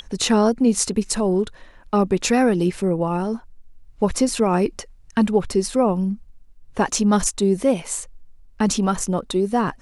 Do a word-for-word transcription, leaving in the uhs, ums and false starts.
The child needs to be told, arbitrarily for a while, what is right and what is wrong, that he must do this and he must not do that.